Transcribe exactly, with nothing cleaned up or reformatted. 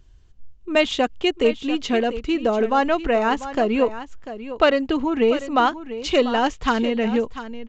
મેં શક્ય તેટલી ઝડપથી દોડવાનો પ્રયાસ કર્યો, પરંતુ હું રેસમાં છેલ્લા સ્થાને રહ્યો.